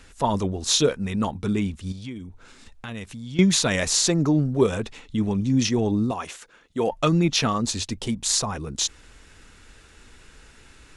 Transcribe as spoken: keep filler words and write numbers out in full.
Father will certainly not believe you. And if you say a single word, you will lose your life. Your only chance is to keep silence.